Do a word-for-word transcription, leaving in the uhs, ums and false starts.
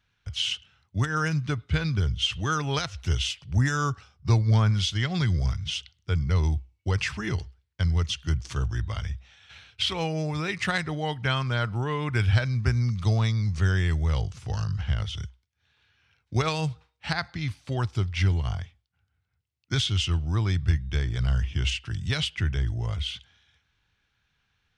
We're independents. We're leftists. We're the ones, the only ones that know what's real and what's good for everybody. So they tried to walk down that road. It hadn't been going very well for them, has it? Well, happy fourth of July. This is a really big day in our history. Yesterday was.